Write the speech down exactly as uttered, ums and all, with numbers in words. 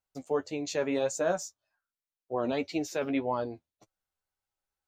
fourteen Chevy S S or a nineteen seventy-one